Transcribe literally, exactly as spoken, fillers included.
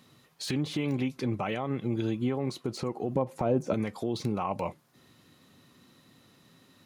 Sünching liegt in Bayern im Regierungsbezirk Oberpfalz an der Großen Laber.